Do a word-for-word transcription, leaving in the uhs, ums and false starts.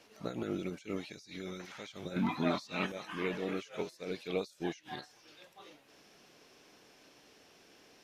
من نمیدونم چرا به کسی که وظیفه‌ش عمل میکنه سر وقت میره دانشگاه و سر کلاس فحش میده.